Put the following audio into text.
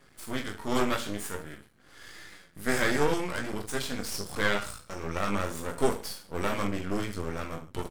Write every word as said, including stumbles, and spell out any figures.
צפוי בכל מה שמסביב. והיום אני רוצה שנשוחח על עולם ההזרקות, עולם המילוי ועולם הבוט.